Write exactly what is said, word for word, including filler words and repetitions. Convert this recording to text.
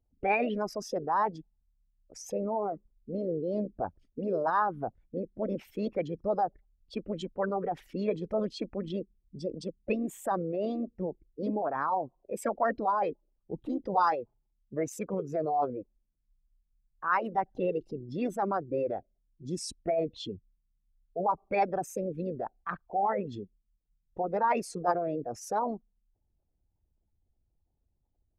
pede na sociedade: Senhor, me limpa, me lava, me purifica de todo tipo de pornografia, de todo tipo de, de, de pensamento imoral. Esse é o quarto ai. O quinto ai, versículo dezenove. Ai daquele que diz a madeira: desperte, ou a pedra sem vida: acorde. Poderá isso dar orientação?